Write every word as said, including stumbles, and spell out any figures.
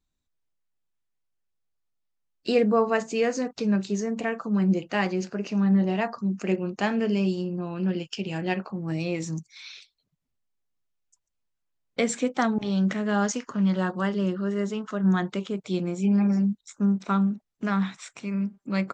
Y el bobo fastidioso que no quiso entrar como en detalles porque Manuel era como preguntándole y no, no le quería hablar como de eso. Es que también cagado así con el agua lejos, ese informante que tiene sin un, un pan. No, es que no hay